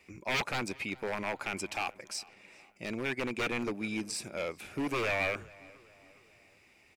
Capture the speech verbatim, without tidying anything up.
all kinds of people on all kinds of topics. And we're going to get into the weeds of who they are,